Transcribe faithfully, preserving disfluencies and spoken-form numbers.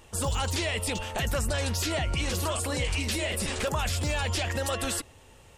Ответим, это знают все, и взрослые, и дети. Домашний очаг на матусе.